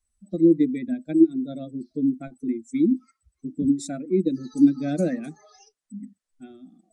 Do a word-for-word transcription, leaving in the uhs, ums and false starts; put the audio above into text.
perlu dibedakan antara hukum taklifi, hukum syar'i dan hukum negara ya. Uh,